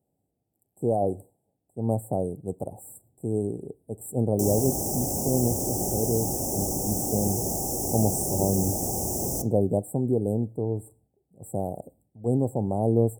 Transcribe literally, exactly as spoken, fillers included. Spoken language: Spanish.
qué hay, qué más hay detrás, que en realidad existen estos seres, existen como son, en realidad son violentos, o sea, buenos o malos,